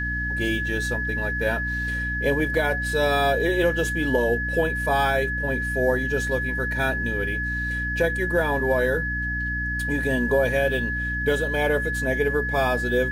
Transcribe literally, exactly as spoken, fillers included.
gauges, something like that. And we've got, uh, it'll just be low, zero point five, zero point four. You're just looking for continuity. Check your ground wire. You can go ahead and, it doesn't matter if it's negative or positive.